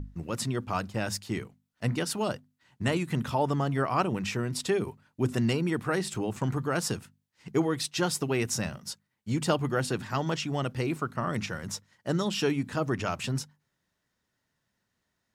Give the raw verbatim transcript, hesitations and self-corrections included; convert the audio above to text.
what's in your podcast queue. And guess what? Now you can call them on your auto insurance too with the Name Your Price tool from Progressive. It works just the way it sounds. You tell Progressive how much you want to pay for car insurance, and they'll show you coverage options